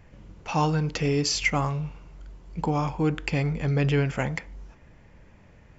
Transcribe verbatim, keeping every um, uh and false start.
Paul and Tay Strong, Goa Hood King, and Benjamin Frank.